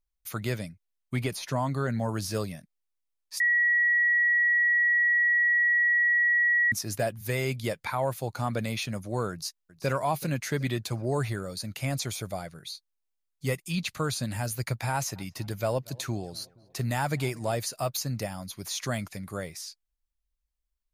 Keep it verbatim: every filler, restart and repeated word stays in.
forgiving, we get stronger and more resilient. Is that vague yet powerful combination of words that are often attributed to war heroes and cancer survivors. Yet each person has the capacity to develop the tools to navigate life's ups and downs with strength and grace.